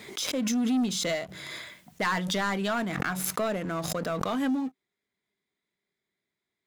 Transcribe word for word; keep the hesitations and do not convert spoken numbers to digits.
چجوری میشه در جریان افکار ناخودآگاهمون